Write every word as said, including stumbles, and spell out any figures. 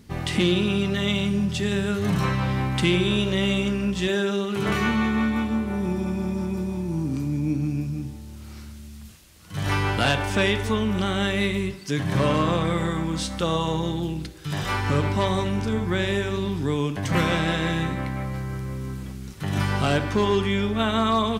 Teen angel, teen angel, that fateful night the car was stalled upon the railroad track. I pulled you out